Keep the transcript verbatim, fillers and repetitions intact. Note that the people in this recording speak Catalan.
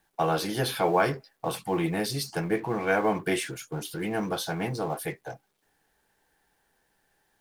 A les illes Hawaii, els polinesis també conreaven peixos, construint embassaments a l'efecte.